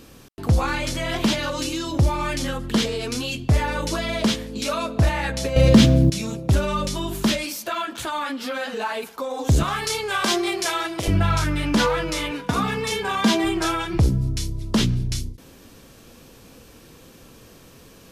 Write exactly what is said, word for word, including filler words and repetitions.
Why the hell you wanna play me that way? You're bad, babe. You double-faced entendre. Life goes on and on and on and on and on and on and on and on.